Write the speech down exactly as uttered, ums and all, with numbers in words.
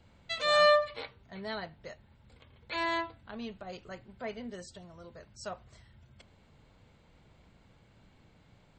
Yeah. And then I bit. I mean, bite, like, bite into the string a little bit. So,